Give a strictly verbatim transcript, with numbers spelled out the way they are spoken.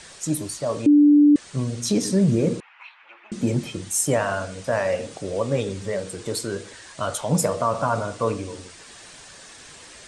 基础效益，嗯，其实也有一点挺像在国内这样子，就是啊、呃，从小到大呢都有